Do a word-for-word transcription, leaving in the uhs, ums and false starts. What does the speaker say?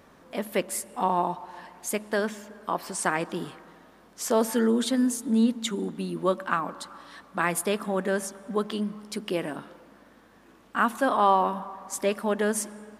affects all sectors of society. So solutions need to be worked out by stakeholders working together. After all, stakeholders